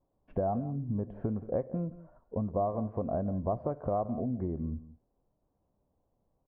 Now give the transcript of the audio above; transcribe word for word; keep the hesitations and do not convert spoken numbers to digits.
Sternen mit fünf Ecken und waren von einem Wassergraben umgeben.